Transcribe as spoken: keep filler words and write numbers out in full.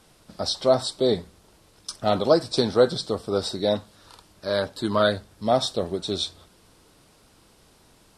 a Strathspey. And I'd like to change register for this again uh, to my master, which is